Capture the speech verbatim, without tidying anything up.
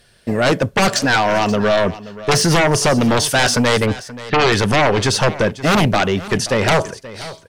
right? The Bucks now are on the road. This is all of a sudden the most fascinating series of all. We just hope that anybody could stay healthy.